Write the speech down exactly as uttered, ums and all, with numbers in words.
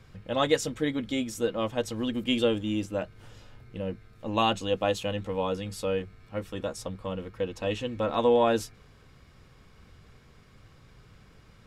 And I get some pretty good gigs that I've had some really good gigs over the years that, you know, are largely are based around improvising. So hopefully that's some kind of accreditation. But otherwise,